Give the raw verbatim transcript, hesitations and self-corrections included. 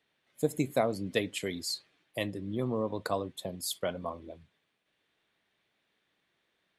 Fifty thousand date trees, and innumerable colored tents spread among them.